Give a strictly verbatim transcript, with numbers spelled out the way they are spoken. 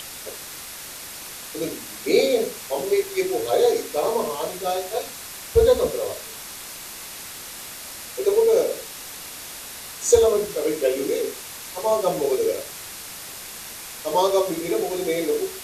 මේ මම මේ කියපු හය ඉතාම හානිදායකයි ප්‍රජාතන්ත්‍රවාදයට. එතකොට ඉස්සෙල්ලාම අපි බැලුවේ සමාගම් මොකද කරන්නේ? සමාගම් විදිහට මොකද මේ ලොකු